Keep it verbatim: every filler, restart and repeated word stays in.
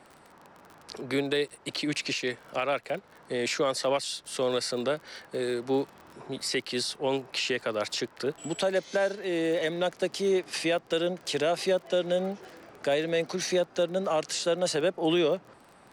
günde iki üç kişi ararken e, şu an savaş sonrasında e, bu sekiz on kişiye kadar çıktı. Bu talepler e, emlaktaki fiyatların, kira fiyatlarının, gayrimenkul fiyatlarının artışlarına sebep oluyor.